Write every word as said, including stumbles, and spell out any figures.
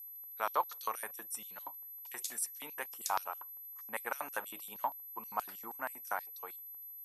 La doktora edzino estis kvindekjara, negranda virino kun maljunaj trajtoj.